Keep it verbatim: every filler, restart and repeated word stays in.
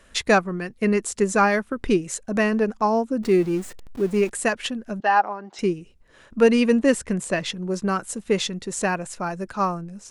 government, in its desire for peace, abandoned all the duties with the exception of that on tea. But even this concession was not sufficient to satisfy the colonists.